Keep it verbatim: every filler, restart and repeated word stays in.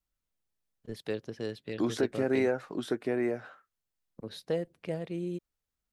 Despiértese, despiértese, ¿Usted qué papi. haría? ¿Usted qué haría? ¿Usted qué haría?